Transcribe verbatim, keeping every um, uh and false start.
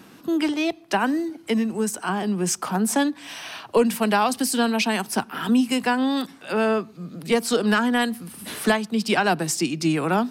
gelebt, dann in den U S A, in Wisconsin. Und von da aus bist du dann wahrscheinlich auch zur Army gegangen. Äh, jetzt so im Nachhinein vielleicht nicht die allerbeste Idee, oder?